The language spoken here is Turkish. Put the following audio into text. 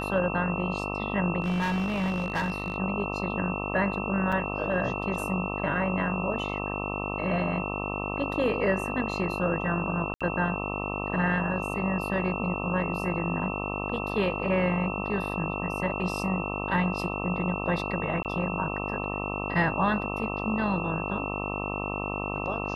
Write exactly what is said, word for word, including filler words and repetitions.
sonradan değiştiririm bilmem ne, hani ben sözümü geçiririm. Bence bunlar e, Yanlış hocam. kesinlikle aynen boş. E, peki e, sana bir şey soracağım bu noktada. E, senin söylediğin olay üzerinden. Peki e, gidiyorsunuz mesela eşin aynı şekilde dönüp başka bir erkeğe baktı. E, o anda tepkin ne olurdu? E, bak